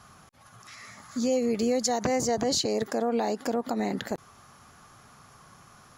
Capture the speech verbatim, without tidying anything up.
ये वीडियो ज़्यादा से ज़्यादा शेयर करो, लाइक करो, कमेंट करो।